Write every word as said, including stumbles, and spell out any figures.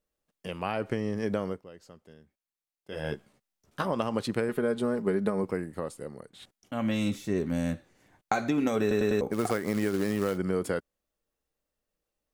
in my opinion, it don't look like something that I don't know how much he paid for that joint, but it don't look like it cost that much. I mean, shit, man. I do know that it looks like any other any other mill tattoo.